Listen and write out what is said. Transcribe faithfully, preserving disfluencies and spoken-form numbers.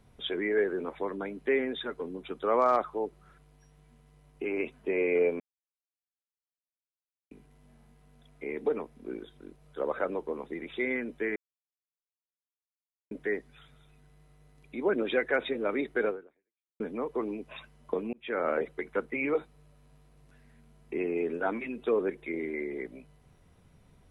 Se vive de una forma intensa, con mucho trabajo. Este, eh, bueno, pues, trabajando con los dirigentes. Y bueno, ya casi en la víspera de las elecciones, ¿no? Con, con mucha expectativa. Eh, lamento de que